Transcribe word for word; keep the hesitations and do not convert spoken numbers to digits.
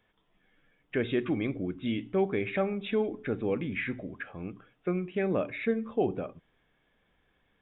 这些著名古迹都给商丘这座历史古城增添了深厚的